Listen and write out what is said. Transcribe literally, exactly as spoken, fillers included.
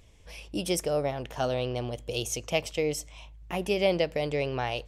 You just go around coloring them with basic textures. I did end up rendering my